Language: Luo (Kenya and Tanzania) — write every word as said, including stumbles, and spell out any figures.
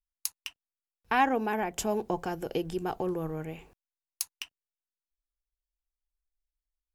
Aro maratong' okadho e gima oluorore.